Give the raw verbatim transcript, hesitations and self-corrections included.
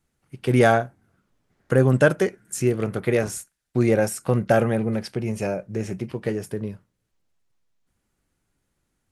Y quería preguntarte si de pronto querías, pudieras contarme alguna experiencia de ese tipo que hayas tenido.